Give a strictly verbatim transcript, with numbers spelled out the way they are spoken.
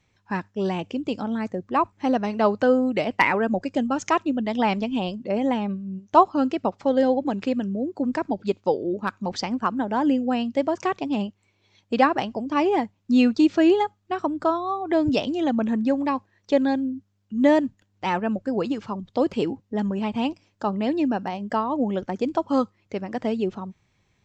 hoặc là kiếm tiền online từ blog, hay là bạn đầu tư để tạo ra một cái kênh podcast như mình đang làm chẳng hạn, để làm tốt hơn cái portfolio của mình khi mình muốn cung cấp một dịch vụ hoặc một sản phẩm nào đó liên quan tới podcast chẳng hạn. Thì đó, bạn cũng thấy là nhiều chi phí lắm, nó không có đơn giản như là mình hình dung đâu. Cho nên nên tạo ra một cái quỹ dự phòng tối thiểu là mười hai tháng. Còn nếu như mà bạn có nguồn lực tài chính tốt hơn thì bạn có thể dự phòng